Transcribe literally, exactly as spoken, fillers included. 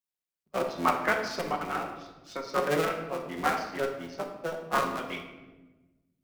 Els mercats setmanals se celebren el dimarts i el dissabte al matí.